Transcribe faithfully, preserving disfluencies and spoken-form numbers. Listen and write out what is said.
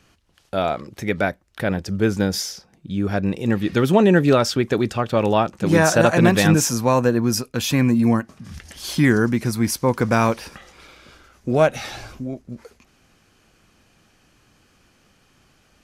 um, to get back kind of to business, you had an interview. There was one interview last week that we talked about a lot that yeah, we'd set up I in advance. Yeah, I mentioned this as well, that it was a shame that you weren't here because we spoke about what... W-